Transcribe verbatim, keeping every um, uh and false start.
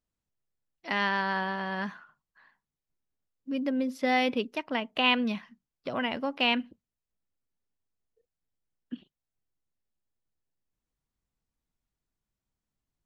À, vitamin C thì chắc là cam nha. Chỗ nào có cam?